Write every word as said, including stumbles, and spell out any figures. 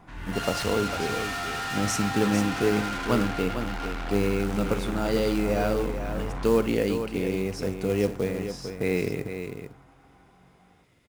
que pasó y que no es simplemente, bueno, que, bueno, que, que una persona haya ideado una historia y que esa historia pues eh,